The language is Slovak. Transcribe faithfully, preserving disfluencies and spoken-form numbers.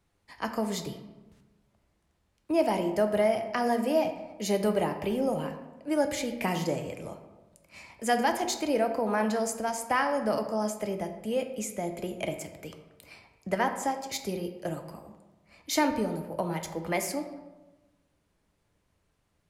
Ako vždy. Nevarí dobre, ale vie, že dobrá príloha vylepší každé jedlo. Za dvadsaťštyri rokov manželstva stále dookola strieda tie isté tri recepty. dvadsaťštyri rokov. Šampiónovú omáčku k mäsu,